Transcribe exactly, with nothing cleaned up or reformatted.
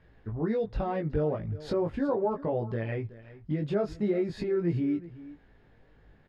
real-time billing. So if you're at work all day, you adjust the A C or the heat,